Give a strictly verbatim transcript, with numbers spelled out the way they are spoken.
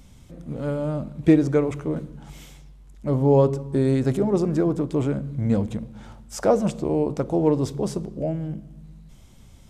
э, перец горошковый. Вот, и таким образом делать его тоже мелким. Сказано, что такого рода способ, он